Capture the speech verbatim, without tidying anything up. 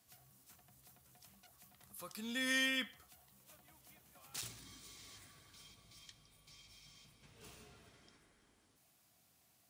Fucking leap!